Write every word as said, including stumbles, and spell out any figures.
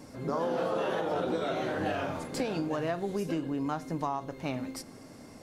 No. Team, whatever we do, we must involve the parents.